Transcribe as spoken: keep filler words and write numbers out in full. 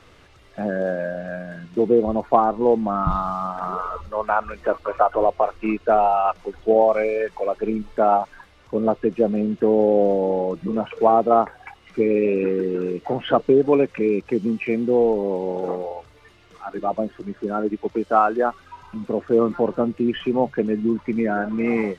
eh, dovevano farlo, ma non hanno interpretato la partita col cuore, con la grinta, con l'atteggiamento di una squadra che consapevole che, che vincendo arrivava in semifinale di Coppa Italia, un trofeo importantissimo che negli ultimi anni